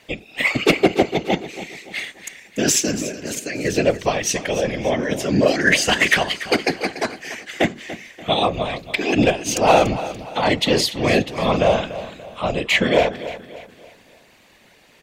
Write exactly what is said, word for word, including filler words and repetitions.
This is this thing isn't a bicycle anymore, it's a motorcycle. Oh my goodness. Um, I just went on a on a trip